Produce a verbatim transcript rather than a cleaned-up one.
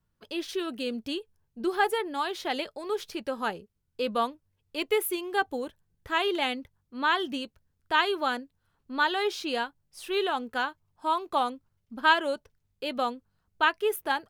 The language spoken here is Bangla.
এশীয় গেমটি দুহাজার নয় সালে অনুষ্ঠিত হয় এবং এতে সিঙ্গাপুর, থাইল্যান্ড, মালদ্বীপ, Taiwan, Malaysia, Sri Lanka, Hong Kong, Bharat এবং পাকিস্তান